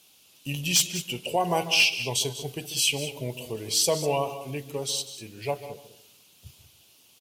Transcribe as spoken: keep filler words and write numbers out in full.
Il dispute trois matchs dans cette compétition contre les Samoa, l'Écosse et le Japon.